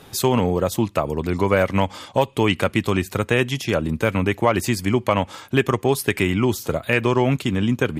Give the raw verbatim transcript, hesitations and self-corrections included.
Sono ora sul tavolo del governo otto i capitoli strategici all'interno dei quali si sviluppano le proposte che illustra Edo Ronchi nell'intervista